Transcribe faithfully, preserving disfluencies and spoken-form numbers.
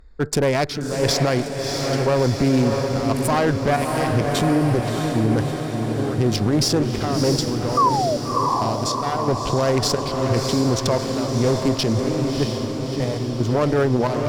Today, actually last night, Joel Embiid uh, fired back at Hakeem the Dream for his recent comments regarding uh, the style of play. Essentially, Hakeem was talking about Jokic and and he was wondering why